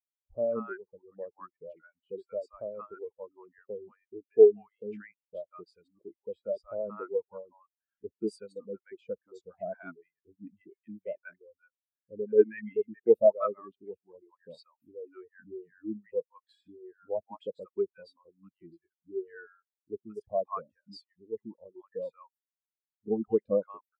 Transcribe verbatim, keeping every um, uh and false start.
time to work on your marketing strategy, set aside time to work on your employee, employee training processes, set aside time to work on the system that makes the customer happy, and you get feedback from them. And then maybe, maybe four or five hours a week you're working on yourself. You know, you're, you're reading books, you're watching stuff like this on, on YouTube, you're listening to podcasts, you're working on yourself, going to a conference,